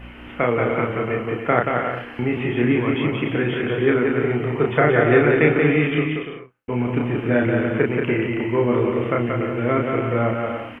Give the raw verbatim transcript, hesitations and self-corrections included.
Alla Santa Metà, mi si želimo čim hitrejše gledati in dokončanja gledati v križišču. Bomo tudi zdaj nekaj pogovorov z samim izdajalcem, da